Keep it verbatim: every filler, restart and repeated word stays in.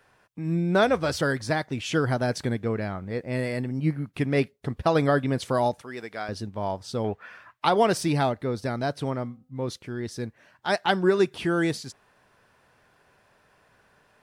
none of us are exactly sure how that's going to go down. It, and, and you can make compelling arguments for all three of the guys involved. So I want to see how it goes down. That's one I'm most curious in. I, I'm really curious to